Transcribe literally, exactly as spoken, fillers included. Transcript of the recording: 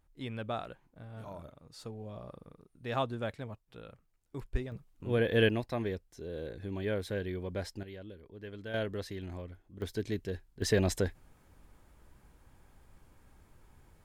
innebär. Ja. Så det hade ju verkligen varit uppiggande. Mm. Och är det, är det något han vet hur man gör, så är det ju att vara bäst när det gäller. Och det är väl där Brasilien har brustit lite det senaste.